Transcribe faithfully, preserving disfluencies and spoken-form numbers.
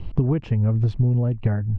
The Witching of this Moonlight Garden.